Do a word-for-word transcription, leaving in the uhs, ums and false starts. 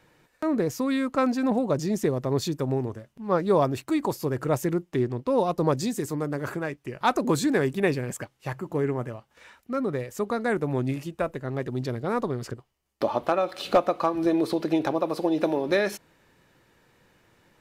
なのでそういう感じの方が人生は楽しいと思うので、まあ要はあの低いコストで暮らせるっていうのと、あとまあ人生そんなに長くないっていう、あとごじゅうねんは生きないじゃないですか、ひゃく超えるまでは。なのでそう考えるともう逃げ切ったって考えてもいいんじゃないかなと思いますけど。働き方完全無双的にたまたまそこにいたものです。